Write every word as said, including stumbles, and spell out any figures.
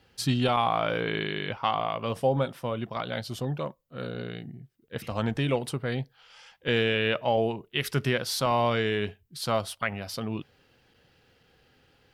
Så jeg øh, har været formand for Liberal Alliances Ungdom, øh, efterhånden en del år tilbage. Øh, og efter det, så, øh, så springer jeg sådan ud